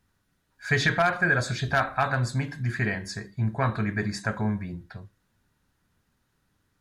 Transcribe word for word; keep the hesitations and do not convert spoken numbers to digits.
Fece parte della Società Adam Smith di Firenze, in quanto liberista convinto.